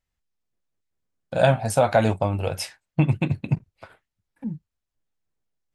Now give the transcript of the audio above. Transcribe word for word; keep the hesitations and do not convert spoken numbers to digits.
اعمل حسابك عليه وقام دلوقتي.